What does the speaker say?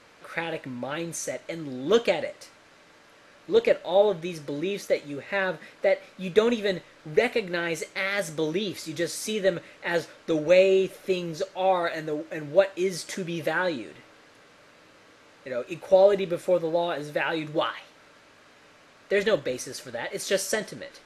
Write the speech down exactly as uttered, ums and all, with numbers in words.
democratic mindset and look at it. Look at all of these beliefs that you have that you don't even recognize as beliefs. You just see them as the way things are and the and what is to be valued. You know, equality before the law is valued. Why? There's no basis for that. It's just sentiment.